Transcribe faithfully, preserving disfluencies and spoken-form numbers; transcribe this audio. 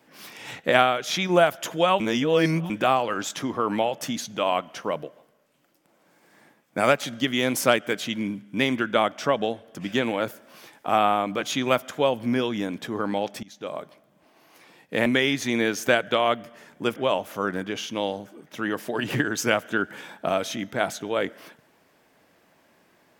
Uh, she left twelve million dollars to her Maltese dog, Trouble. Now, that should give you insight that she named her dog Trouble to begin with, um, but she left twelve million dollars to her Maltese dog. And amazing is that dog lived well for an additional three or four years after uh, she passed away.